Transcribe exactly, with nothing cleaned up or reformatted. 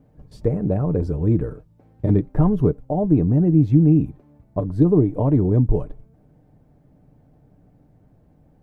Stand out as a leader. And it comes with all the amenities you need. Auxiliary audio input,